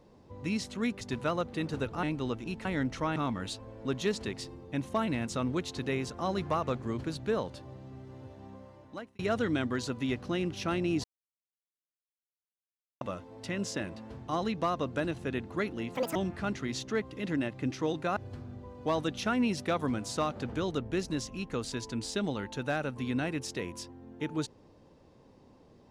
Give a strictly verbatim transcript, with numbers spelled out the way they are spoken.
These streaks developed into the triangle of e-commerce, logistics, and finance on which today's Alibaba Group is built. Like the other members of the acclaimed Chinese Tencent, Alibaba benefited greatly from its home country's strict internet control guidelines. While the Chinese government sought to build a business ecosystem similar to that of the United States, it was